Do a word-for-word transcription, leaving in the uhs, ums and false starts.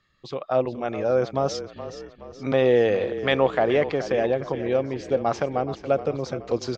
A la humanidad. Es más, me, me enojaría que se hayan comido a mis demás hermanos plátanos, entonces